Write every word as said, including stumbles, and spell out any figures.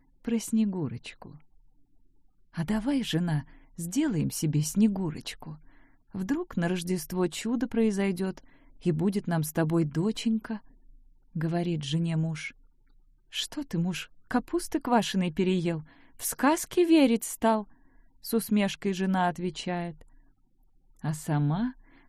про Снегурочку. «А давай, жена, сделаем себе Снегурочку. Вдруг на Рождество чудо произойдет, и будет нам с тобой доченька», — говорит жене муж. «Что ты, муж, капусты квашеной переел? В сказки верить стал?» — с усмешкой жена отвечает. А сама